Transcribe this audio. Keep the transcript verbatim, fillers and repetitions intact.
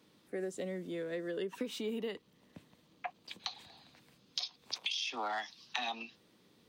for this interview. I really appreciate it. Sure. Um,